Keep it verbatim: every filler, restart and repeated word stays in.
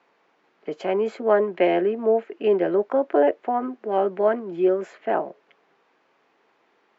The Chinese yuan barely moved in the local platform while bond yields fell.